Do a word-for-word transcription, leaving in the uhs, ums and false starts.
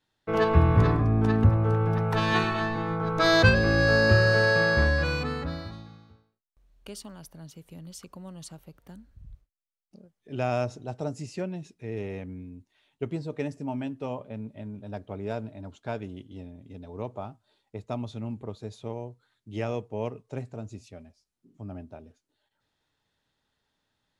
¿Qué son las transiciones y cómo nos afectan? Las, las transiciones, eh, yo pienso que en este momento, en, en, en la actualidad, en Euskadi y en, y en Europa, estamos en un proceso guiado por tres transiciones fundamentales.